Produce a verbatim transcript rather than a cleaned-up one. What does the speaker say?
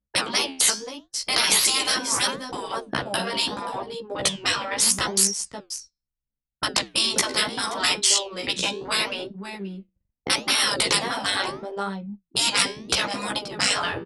I'm late, I'm late, and I see them stand up on the early morning with Mallory's steps. But the beat of the knowledge became weary, weary. And now that I'm alive, even your morning valor